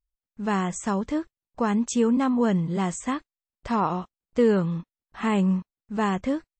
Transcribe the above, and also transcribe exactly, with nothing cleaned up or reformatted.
và sáu thức, quán chiếu năm uẩn là sắc, thọ, tưởng, hành và thức.